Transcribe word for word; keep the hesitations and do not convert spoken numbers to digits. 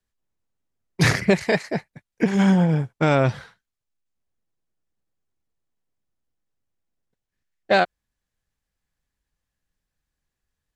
Ah, ya